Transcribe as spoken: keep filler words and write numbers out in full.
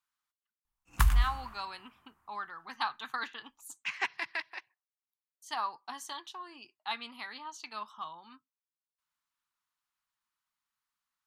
Now we'll go in order without diversions. So, essentially, I mean, Harry has to go home.